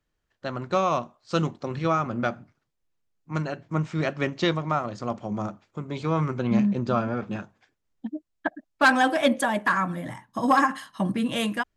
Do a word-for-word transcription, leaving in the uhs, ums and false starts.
แต่มันก็สนุกตรงที่ว่าเหมือนแบบมันมันฟีลแอดเวนเจอร์มากๆเลยสำหรับผมอะคุณเป็นคิดว่ามันเป็นยังไงเอนจอยไหมแบบเนี้ยฟังแล้วก็เอนจอยตามเลยแหละเพราะว่าของปิงเองก็